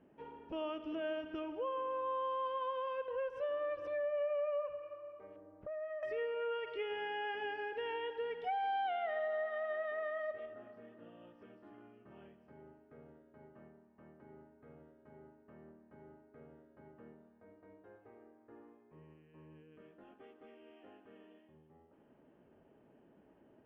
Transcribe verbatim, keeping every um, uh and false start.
But let the one who serves you praise you again and again. In the beginning.